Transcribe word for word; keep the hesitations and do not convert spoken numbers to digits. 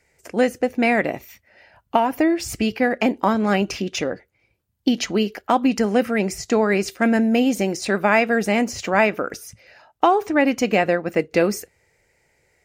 Elizabeth Meredith, author, speaker, and online teacher. Each week, I'll be delivering stories from amazing survivors and strivers, all threaded together with a dose